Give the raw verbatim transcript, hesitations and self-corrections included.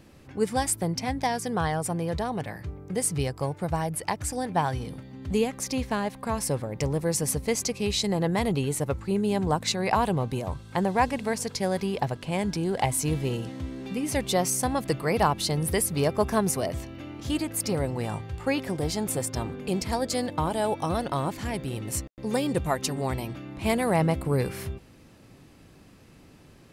With less than ten thousand miles on the odometer, this vehicle provides excellent value. The X T five crossover delivers the sophistication and amenities of a premium luxury automobile and the rugged versatility of a can-do S U V. These are just some of the great options this vehicle comes with: heated steering wheel, pre-collision system, intelligent auto on-off high beams, lane departure warning, panoramic roof,